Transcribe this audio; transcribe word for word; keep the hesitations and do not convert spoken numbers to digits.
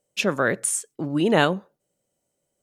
introverts, we know.